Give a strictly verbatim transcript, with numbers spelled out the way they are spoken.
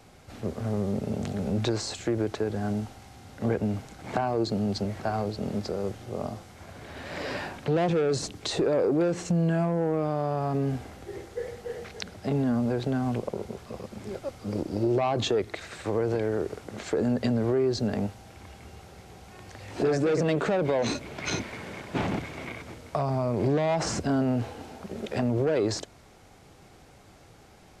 um, distributed and written thousands and thousands of uh, letters to, uh, with no, um, you know, there's no logic for their, for in, in the reasoning. There's, there's an incredible uh, loss and, and waste.